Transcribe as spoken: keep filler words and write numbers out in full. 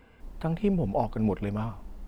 ทั้งที่ผมออกกันหมดเลยมั้ง